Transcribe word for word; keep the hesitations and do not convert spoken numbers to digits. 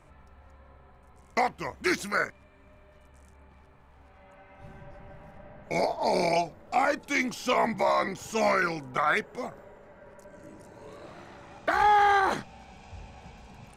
Otto, this way! Uh-oh, I think someone soiled diaper. Ah!